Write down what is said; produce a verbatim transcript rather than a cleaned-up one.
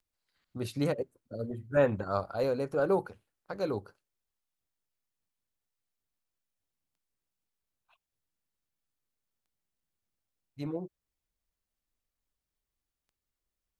مش ليها اسم، أو مش براند، اه ايوه، اللي هي بتبقى لوكال، حاجه لوكال. دي ممكن.